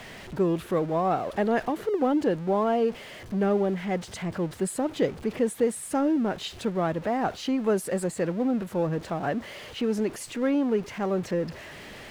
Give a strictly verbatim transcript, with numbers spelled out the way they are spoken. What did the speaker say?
Gould for a while, and I often wondered why no one had tackled the subject, because there's so much to write about. She was, as I said, a woman before her time. She was an extremely talented